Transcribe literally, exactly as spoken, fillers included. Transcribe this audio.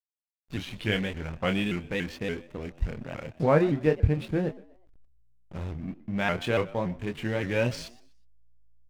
Just you can't make it up. I needed a base hit for like ten guys. Why do you get pinch hit? Um, match up on pitcher, I guess.